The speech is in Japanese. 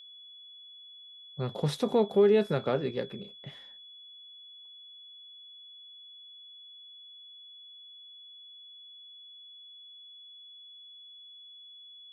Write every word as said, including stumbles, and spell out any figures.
うん、コストコを超えるやつなんかあるで、逆に。